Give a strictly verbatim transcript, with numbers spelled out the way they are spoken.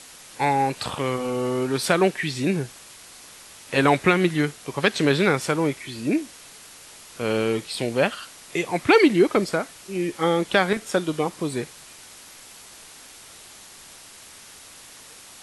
entre euh, le salon cuisine. Elle est en plein milieu. Donc en fait, j'imagine un salon et cuisine euh, qui sont ouverts. Et en plein milieu, comme ça, un carré de salle de bain posé.